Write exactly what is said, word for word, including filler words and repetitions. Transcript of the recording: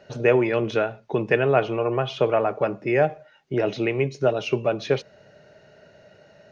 deu i onze contenen les normes sobre la quantia i els límits de la subvenció estatal.